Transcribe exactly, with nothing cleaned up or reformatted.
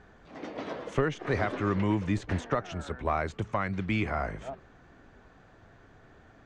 First, they have to remove these construction supplies to find the beehive.